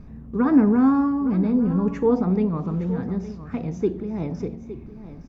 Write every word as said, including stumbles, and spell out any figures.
run around and then you know throw something or something lah just hide and seek play hide and seek